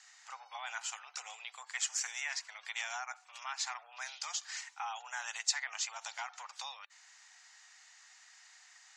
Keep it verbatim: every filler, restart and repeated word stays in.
preocupaba en absoluto. Lo único que sucedía es que no quería dar más argumentos a una derecha que nos iba a atacar por todo.